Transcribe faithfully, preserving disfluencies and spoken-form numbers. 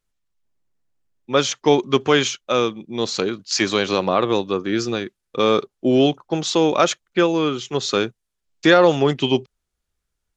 Mas co- depois, ah, não sei, decisões da Marvel, da Disney, ah, o Hulk começou. Acho que eles, não sei, tiraram muito do